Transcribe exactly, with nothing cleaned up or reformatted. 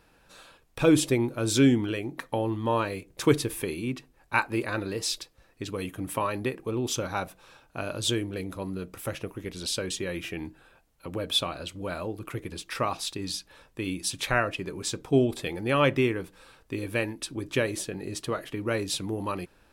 posting a Zoom link on my Twitter feed, at The Analyst is where you can find it. We'll also have uh, a Zoom link on the Professional Cricketers Association uh, website as well. The Cricketers Trust is the it's a charity that we're supporting, and the idea of the event with Jason is to actually raise some more money